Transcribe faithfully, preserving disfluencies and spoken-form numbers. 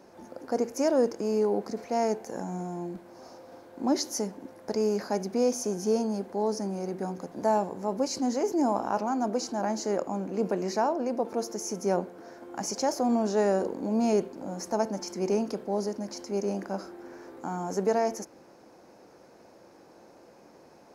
корректирует и укрепляет мышцы при ходьбе, сидении, ползании ребенка. Да, в обычной жизни Орлан обычно раньше он либо лежал, либо просто сидел. А сейчас он уже умеет вставать на четвереньки, ползать на четвереньках, забирается.